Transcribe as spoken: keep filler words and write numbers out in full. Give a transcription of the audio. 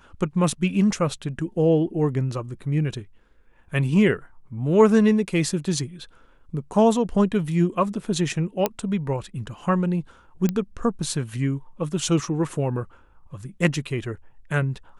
but must be entrusted to all organs of the community. And here, more than in the case of disease, the causal point of view of the physician ought to be brought into harmony with the purposive view of the social reformer, of the educator, and